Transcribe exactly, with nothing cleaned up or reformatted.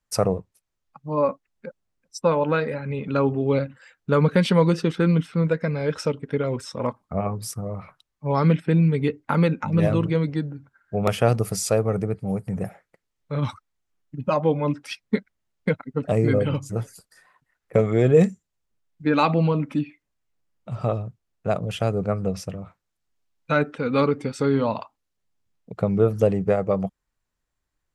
ثروت. هو أصلا والله يعني لو لو ما كانش موجود في الفيلم الفيلم ده كان هيخسر كتير أوي الصراحة. اه بصراحة. هو عامل فيلم جي... عامل عامل دور جامد. جامد جدا. ومشاهده في السايبر دي بتموتني ضحك. اه، بيلعبوا مالتي. ايوه عجبتني أوي. بالظبط. كان بيقول ايه؟ بيلعبوا مالتي. اه. لا مشاهده جامدة بصراحة. بتاعت دارة يا صيع. وكان بيفضل يبيع بقى